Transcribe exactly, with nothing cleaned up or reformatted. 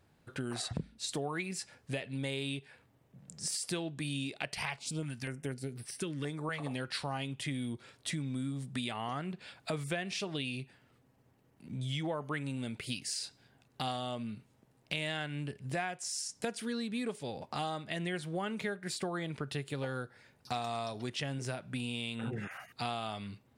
characters' stories that may still be attached to them, that they're, they're, they're still lingering and they're trying to to move beyond. Eventually, you are bringing them peace. Um, and that's that's really beautiful. Um, and there's one character story in particular, uh, which ends up being um,